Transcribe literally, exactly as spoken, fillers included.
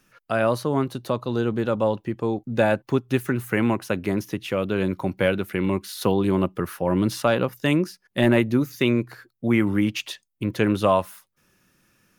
I also want to talk a little bit about people that put different frameworks against each other and compare the frameworks solely on a performance side of things. And I do think we reached, in terms of